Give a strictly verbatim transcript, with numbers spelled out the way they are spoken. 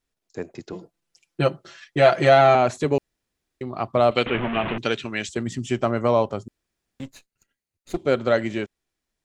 twenty-two. Jo, ja, ja s tebou a práve to ich mám na tom treťom mieste. Myslím si, že tam je veľa otázník. Super, Dragič,